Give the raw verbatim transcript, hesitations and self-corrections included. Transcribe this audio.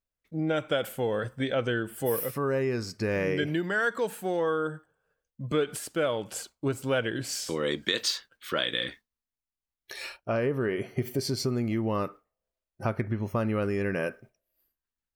Not that four. The other four. Freya's Day. The numerical four, but spelled with letters. For a bit Friday. Uh, Avery, if this is something you want, how can people find you on the internet?